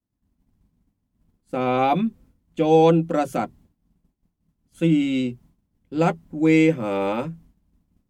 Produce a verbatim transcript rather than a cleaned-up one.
สามโจรประสัตย์สี่ลัทเวหา